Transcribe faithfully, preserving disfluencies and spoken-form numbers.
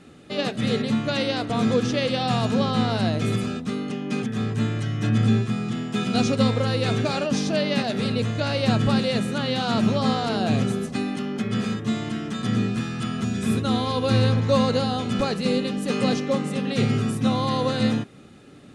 Великая могучая власть, наша добрая, хорошая, великая, полезная власть. С Новым годом поделимся клочком земли, с Новым